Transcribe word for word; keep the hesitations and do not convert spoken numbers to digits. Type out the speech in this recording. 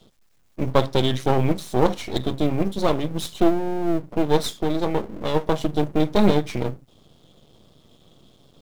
impactaria de forma muito forte é que eu tenho muitos amigos que eu converso com eles a maior parte do tempo pela internet, né?